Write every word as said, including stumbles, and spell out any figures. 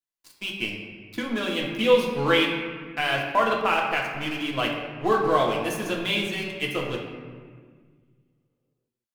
speaking. Two million feels great as part of the podcast community. Like, we're growing. This is amazing. It's a